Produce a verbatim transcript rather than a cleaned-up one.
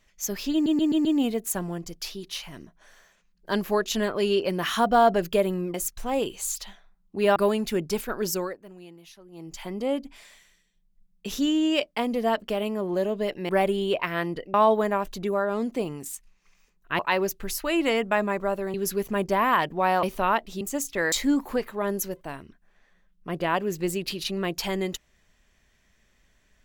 so he needed someone to teach him. Unfortunately, in the hubbub of getting misplaced, we are going to a different resort than we initially intended, he ended up getting a little bit ready and all went off to do our own things. I, I was persuaded by my brother and he was with my dad while I thought he and sister two quick runs with them. My dad was busy teaching my ten and